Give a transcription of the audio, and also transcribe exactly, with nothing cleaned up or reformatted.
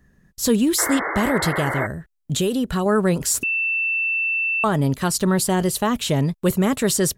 so you sleep better together. J D Power ranks Sleep one in customer satisfaction with mattresses